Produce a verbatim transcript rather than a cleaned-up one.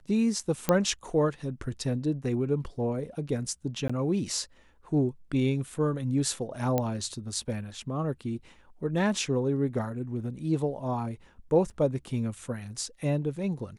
These the French court had pretended they would employ against the Genoese, who, being firm and useful allies to the Spanish monarchy, were naturally regarded with an evil eye both by the King of France and of England.